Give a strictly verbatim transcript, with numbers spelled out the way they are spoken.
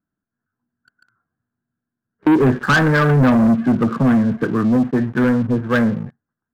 He is primarily known through the coins that were minted during his reign.